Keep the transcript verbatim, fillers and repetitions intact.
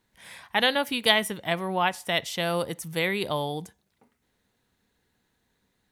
I don't know if you guys have ever watched that show. It's very old.